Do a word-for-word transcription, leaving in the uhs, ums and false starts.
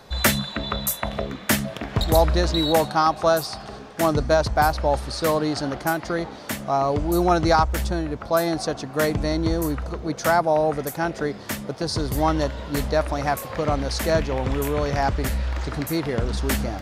Walt Disney World Complex, one of the best basketball facilities in the country. Uh, we wanted the opportunity to play in such a great venue. We, we travel all over the country, but this is one that you definitely have to put on the schedule, and we're really happy to compete here this weekend.